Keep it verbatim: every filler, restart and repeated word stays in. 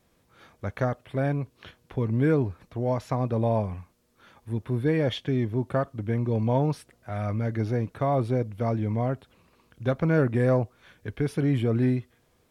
La carte pleine pour mille trois cents dollars. Vous pouvez acheter vos cartes de bingo monstre à magasin K Z Value Mart, Dépanneur Gale, Épicerie Jolie,